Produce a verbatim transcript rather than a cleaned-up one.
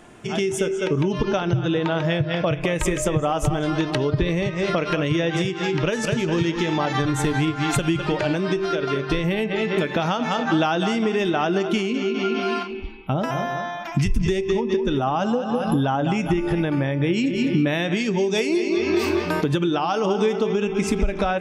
के इस रूप का आनंद लेना है और कैसे सब रास में आनंदित होते हैं और कन्हैया जी ब्रज की होली के माध्यम से भी सभी को आनंदित कर देते हैं। तो कहा लाली मेरे लाल की आ? जित देखो तित लाल, लाली देखने मैं गई मैं भी हो गई। तो जब लाल हो गई तो फिर किसी प्रकार